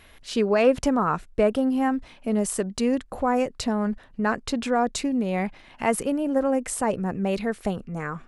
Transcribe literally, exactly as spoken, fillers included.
She waved him off, begging him, in a subdued, quiet tone, not to draw too near, as any little excitement made her faint now.